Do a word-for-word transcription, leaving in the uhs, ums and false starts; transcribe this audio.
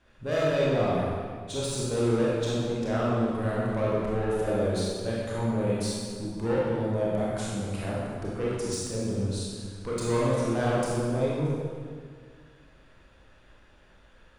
There they lie, just as they were let gently down on the ground by the poor fellows, their comrades, who brought them on their backs from the camp with the greatest tenderness, but were not allowed to remain with them.